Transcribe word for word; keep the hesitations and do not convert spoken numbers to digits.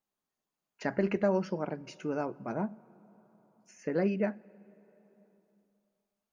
Txapelketa oso garrantzitsua bada, zelaira